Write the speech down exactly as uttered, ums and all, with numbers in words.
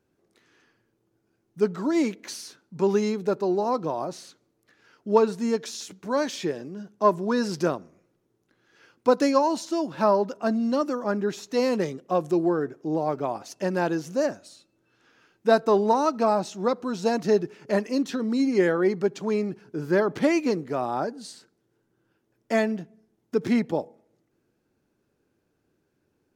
The Greeks believed that the Logos was the expression of wisdom. But they also held another understanding of the word Logos, and that is this: that the Logos represented an intermediary between their pagan gods and the people.